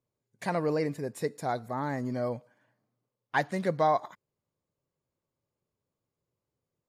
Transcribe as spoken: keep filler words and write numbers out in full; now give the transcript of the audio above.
kind of relating to the TikTok Vine, you know, I think about